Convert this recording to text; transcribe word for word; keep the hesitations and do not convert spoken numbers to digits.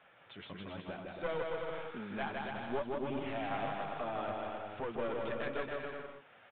or something like that. So that's what we have uh, for the to end up